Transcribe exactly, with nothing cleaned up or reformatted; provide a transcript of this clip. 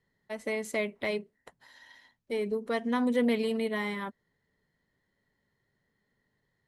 ऐसे set type दे दूं, पर ना मुझे मिल ही नहीं रहा है यहाँ